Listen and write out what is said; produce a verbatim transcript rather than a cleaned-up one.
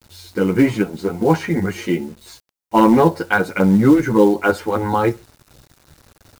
televisions and washing machines are not as unusual as one might